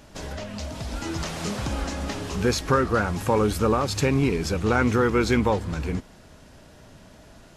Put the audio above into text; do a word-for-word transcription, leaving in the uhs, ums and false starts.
This program follows the last ten years of Land Rover's involvement in